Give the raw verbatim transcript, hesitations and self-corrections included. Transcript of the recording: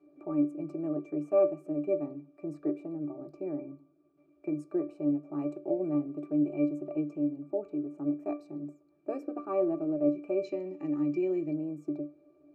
Points into military service are given, conscription and volunteering. Conscription applied to all men between the ages of eighteen and forty with some exceptions. Those with a high level of education and ideally the means to